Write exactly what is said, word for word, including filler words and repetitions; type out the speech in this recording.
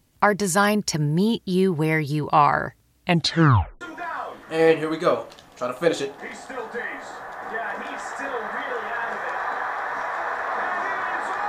are designed to meet you where you are. And two. And here we go. Try to finish it. He's still dazed. Yeah, he's still really out of it.